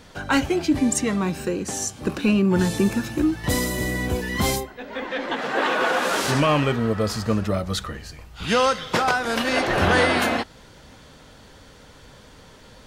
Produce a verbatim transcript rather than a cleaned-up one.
I think you can see on my face the pain when I think of him. Your mom living with us is gonna drive us crazy. You're driving me crazy.